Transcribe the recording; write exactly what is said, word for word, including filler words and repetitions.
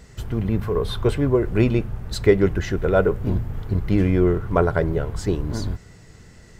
to leave for us because we were really scheduled to shoot a lot of in interior Malacanang scenes. Mm-hmm.